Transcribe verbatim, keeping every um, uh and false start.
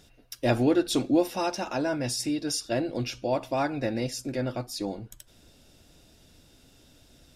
Er wurde zum Urvater aller Mercedes-Renn- und Sportwagen der nächsten Generation.